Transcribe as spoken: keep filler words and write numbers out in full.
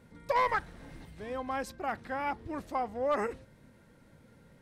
Toma! Venham mais pra cá, por favor.